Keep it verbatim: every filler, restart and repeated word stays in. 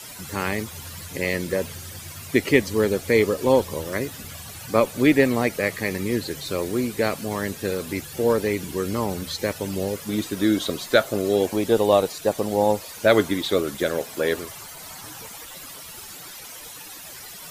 time, and uh, the kids were their favorite local, right? But we didn't like that kind of music, so we got more into, before they were known, Steppenwolf. We used to do some Steppenwolf. We did a lot of Steppenwolf. That would give you sort of the general flavor.